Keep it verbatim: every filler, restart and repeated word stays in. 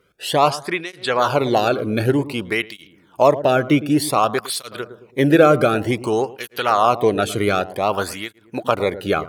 شاستری نے جواہر لال نہرو کی بیٹی اور پارٹی کی سابق صدر اندرا گاندھی کو اطلاعات و نشریات کا وزیر مقرر کیا۔